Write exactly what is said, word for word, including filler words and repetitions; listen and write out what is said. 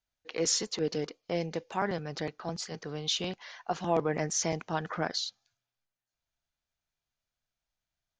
is situated in the parliamentary constituency of Holborn and Saint Pancras.